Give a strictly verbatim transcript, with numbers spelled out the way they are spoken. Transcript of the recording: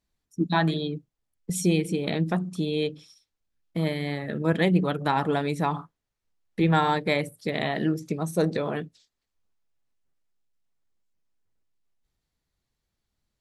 Si fa di... Sì, sì, e infatti eh, vorrei riguardarla, mi sa, prima che esce l'ultima stagione.